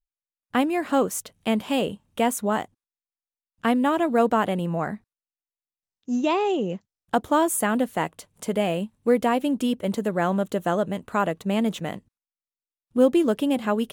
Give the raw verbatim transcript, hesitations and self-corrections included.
I'm your host, and hey, guess what? I'm not a robot anymore. Yay! Applause sound effect. Today, we're diving deep into the realm of development product management. We'll be looking at how we